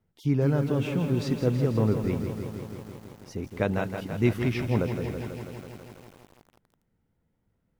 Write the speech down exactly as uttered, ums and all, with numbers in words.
qu'il a l'intention de s'établir dans le pays. Ces Kanaks défricheront la terre.